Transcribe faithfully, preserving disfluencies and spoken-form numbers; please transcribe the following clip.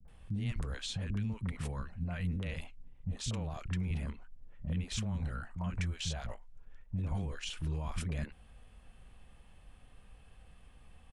The Empress had been looking for him night and day, and stole out to meet him, and he swung her onto his saddle, and the horse flew off again.